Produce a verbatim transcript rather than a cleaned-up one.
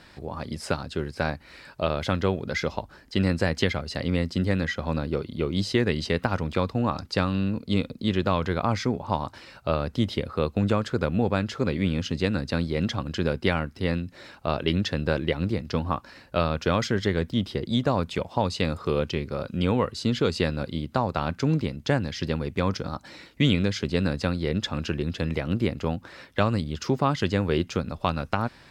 我一次啊，就是在呃上周五的时候，今天再介绍一下，因为今天的时候呢，有有一些的一些大众交通啊，将一一直到这个二十五号啊，呃地铁和公交车的末班车的运营时间呢，将延长至的第二天呃凌晨的两点钟哈，呃主要是这个地铁一到九号线和这个牛耳新社线呢，以到达终点站的时间为标准啊，运营的时间呢将延长至凌晨两点钟，然后呢以出发时间为准的话呢，搭